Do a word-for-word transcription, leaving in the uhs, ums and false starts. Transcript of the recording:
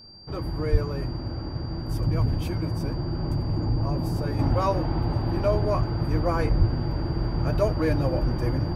I've really took the opportunity of saying, well, you know what, you're right, I don't really know what I'm doing.